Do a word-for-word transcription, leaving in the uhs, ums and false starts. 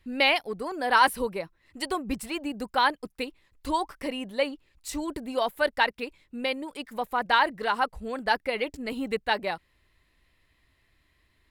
ਮੈਂ ਉਦੋਂ ਨਾਰਾਜ਼ ਹੋ ਗਿਆ ਜਦੋਂ ਬਿਜਲੀ ਦੀ ਦੁਕਾਨ ਉੱਤੇ ਥੋਕ ਖ਼ਰੀਦ ਲਈ ਛੂਟ ਦੀ ਔਫ਼ਰ ਕਰਕੇ ਮੈਨੂੰ ਇੱਕ ਵਫ਼ਾਦਾਰ ਗ੍ਰਾਹਕ ਹੋਣ ਦਾ ਕ੍ਰੈਡਿਟ ਨਹੀਂ ਦਿੱਤਾ ਗਿਆ।